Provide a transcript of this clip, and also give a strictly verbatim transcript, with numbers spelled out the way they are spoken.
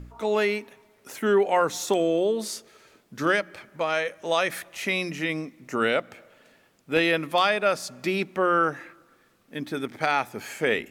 percolate through our souls, drip by life-changing drip. They invite us deeper into the path of faith.